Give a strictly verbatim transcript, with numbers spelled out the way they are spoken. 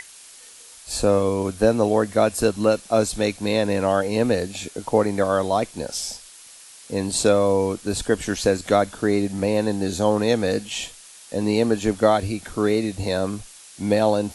So then the Lord God said, let us make man in our image according to our likeness. And so the scripture says God created man in his own image. In the image of God he created him, male and